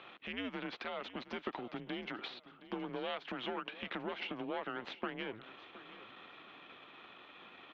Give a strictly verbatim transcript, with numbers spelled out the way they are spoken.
He knew that his task was difficult and dangerous, though in the last resort he could rush to the water and spring in.